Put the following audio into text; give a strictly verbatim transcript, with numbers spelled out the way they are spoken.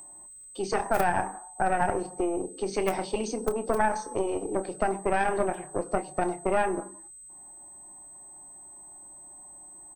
quizás para, para este, que se les agilice un poquito más eh, lo que están esperando, las respuestas que están esperando.